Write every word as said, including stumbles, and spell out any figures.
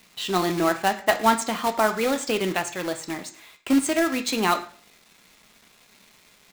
in Norfolk that wants to help our real estate investor listeners consider reaching out